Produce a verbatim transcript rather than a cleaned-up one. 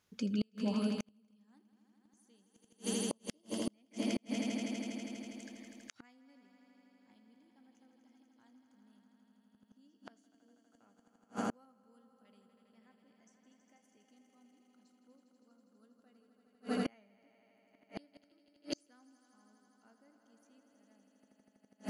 बहुत